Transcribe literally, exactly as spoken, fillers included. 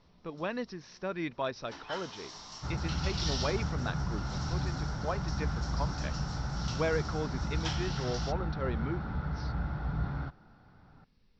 But when it is studied by psychology, it is taken away from that group and put into quite a different context, where it causes images or voluntary movements.